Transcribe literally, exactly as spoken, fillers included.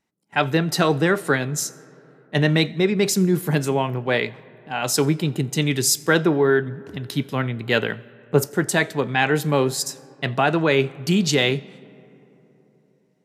have them tell their friends, and then make maybe make some new friends along the way, uh, so we can continue to spread the word and keep learning together. Let's protect what matters most. And by the way, D J,